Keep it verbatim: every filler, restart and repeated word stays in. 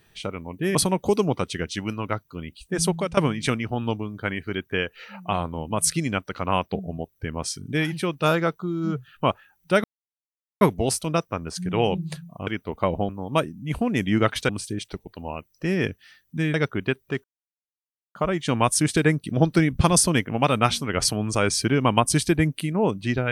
しゃるので、その子供たちが自分の学校に来て、そこは多分一応日本の文化に触れて、あの、まあ、好きになったかなと思っています。で、一応大学、まあ、大学ボストンだったんですけど、ありとカオホンの、まあ、日本に留学したステージということもあって、で、大学出てから一応松下電器、もう本当にパナソニック、まだナショナルが存在する、まあ、松下電器の時代